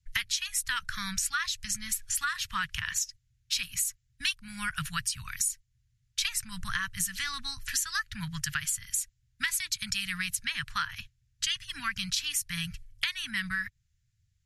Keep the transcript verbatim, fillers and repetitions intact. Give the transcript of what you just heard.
at chase.com slash business slash podcast. Chase, make more of what's yours. Chase mobile app is available for select mobile devices. Message and data rates may apply. J P Morgan Chase Bank, N A member,